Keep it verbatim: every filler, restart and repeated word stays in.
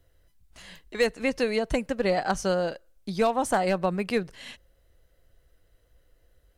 Jag vet, vet du, jag tänkte på det. Alltså, jag var så här, jag bara, men gud.